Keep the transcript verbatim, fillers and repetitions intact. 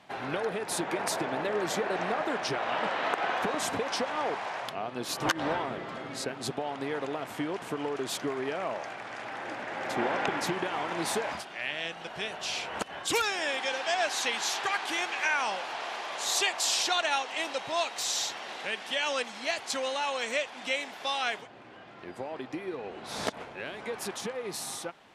No hits against him, and there is yet another John. First pitch out on this three one. Sends the ball in the air to left field for Lourdes Gurriel. Two up and two down in the sixth. And the pitch. Swing and a miss. He struck him out. Sixth shutout in the books. And Gallen yet to allow a hit in game five. Eovaldi deals and gets a chase.